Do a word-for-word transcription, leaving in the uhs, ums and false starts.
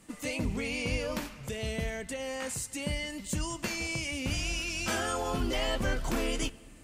Something real, they're destined to be. I will never quit.